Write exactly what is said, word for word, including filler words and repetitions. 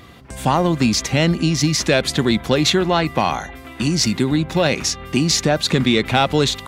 Follow these ten easy steps to replace your light bar. Easy to replace. These steps can be accomplished